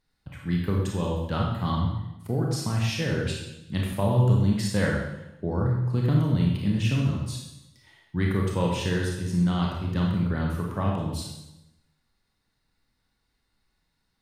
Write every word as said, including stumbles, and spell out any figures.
rico12.com forward slash shares and follow the links there, or click on the link in the show notes. Rico twelve Shares is not a dumping ground for problems.